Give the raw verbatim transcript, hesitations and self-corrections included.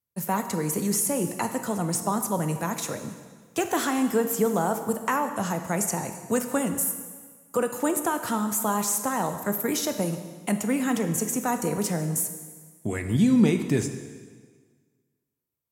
The factories that use safe, ethical, and responsible manufacturing. Get the high-end goods you'll love without the high price tag with Quince. Go to quince.com slash style for free shipping and three hundred sixty-five day returns. When you make this...